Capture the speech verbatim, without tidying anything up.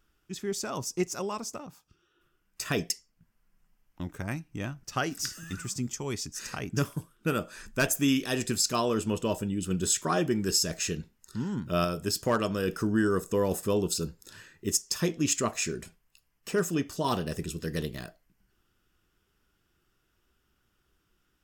Use for yourselves. It's a lot of stuff. Tight. Okay, yeah. Tight. Interesting choice. It's tight. No, no, no. That's the adjective scholars most often use when describing this section. Mm. Uh, this part on the career of Thorolf Olafsson. It's tightly structured. Carefully plotted, I think is what they're getting at.